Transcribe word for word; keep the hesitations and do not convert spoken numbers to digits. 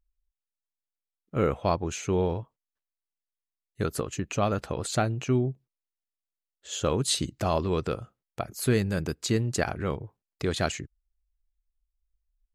二话不说，又走去抓了头山猪，手起刀落的把最嫩的肩胛肉丢下去。